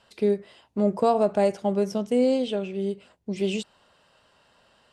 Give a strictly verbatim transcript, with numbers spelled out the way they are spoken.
que mon corps va pas être en bonne santé, genre je vais ou je vais juste